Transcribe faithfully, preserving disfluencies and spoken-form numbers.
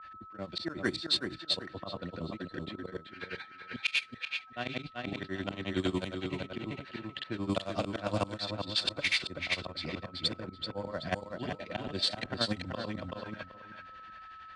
the series, series,